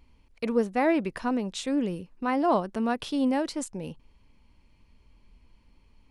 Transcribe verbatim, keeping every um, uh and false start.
It was very becoming truly. My lord, the Marquis noticed me.